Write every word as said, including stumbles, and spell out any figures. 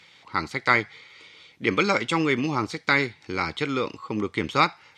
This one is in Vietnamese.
hàng xách tay. Điểm bất lợi cho người mua hàng xách tay là chất lượng không được kiểm soát